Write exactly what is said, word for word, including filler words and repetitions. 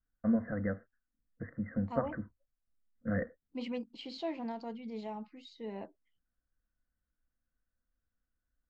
Vraiment faire gaffe. Parce qu'ils sont Ah ouais? partout. Ouais. Mais je, me- je suis sûre que j'en ai entendu déjà en plus. euh,